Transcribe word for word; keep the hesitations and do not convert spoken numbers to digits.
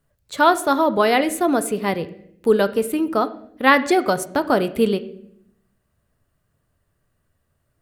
ଛଅଶହ ବୟାଳିଶ ମସିହାରେ ପୁଲକେଶୀଙ୍କ ରାଜ୍ୟ ଗସ୍ତ କରିଥିଲେ।